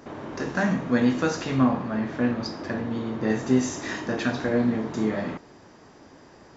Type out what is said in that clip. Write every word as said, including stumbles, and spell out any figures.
that time when it first came out my friend was telling me there's this the transparent milk tea right